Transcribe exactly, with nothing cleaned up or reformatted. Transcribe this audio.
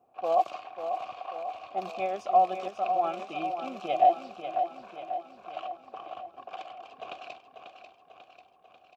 And here's all the different ones that you can get.